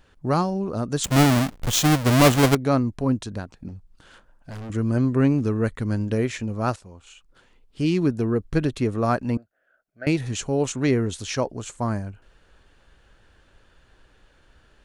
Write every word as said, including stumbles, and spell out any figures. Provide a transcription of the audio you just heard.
Raoul at this moment perceived the muzzle of a gun pointed at him, and remembering the recommendation of Athos, he, with the rapidity of lightning, made his horse rear as the shot was fired.